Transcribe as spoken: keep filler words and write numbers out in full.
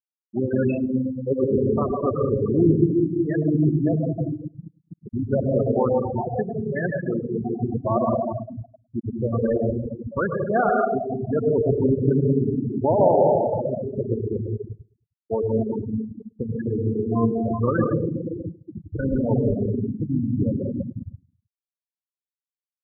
where You've got to work positive answers to the bottom. First step is to get the solution involved in the solution. For the conversion, turn it over to the